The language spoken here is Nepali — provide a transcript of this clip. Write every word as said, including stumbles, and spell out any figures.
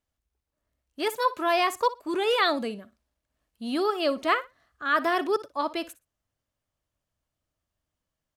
यसमा प्रयासको कुरै आउँदैन। यो एउटा आधारभूत अपेक्षा